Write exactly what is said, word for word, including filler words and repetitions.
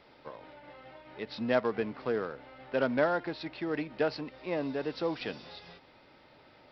It's never been clearer that America's security doesn't end at its oceans.